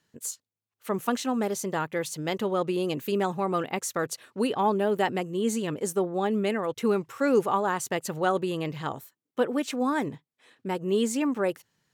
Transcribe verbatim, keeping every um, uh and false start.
From functional medicine doctors to mental well-being and female hormone experts, we all know that magnesium is the one mineral to improve all aspects of well-being and health. But which one? Magnesium Breakthrough